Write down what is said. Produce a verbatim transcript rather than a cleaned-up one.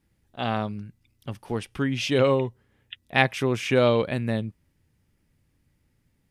Um, of course, pre-show, actual show, and then